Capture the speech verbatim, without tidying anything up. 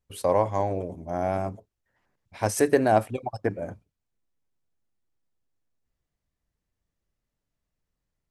بصراحة، وما حسيت ان افلامه هتبقى.